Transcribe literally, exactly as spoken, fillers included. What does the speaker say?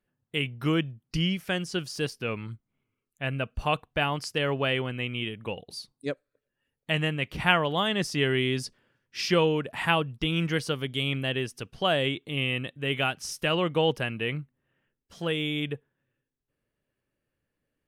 a good defensive system and the puck bounced their way when they needed goals. Yep. And then the Carolina series showed how dangerous of a game that is to play in they got stellar goaltending, played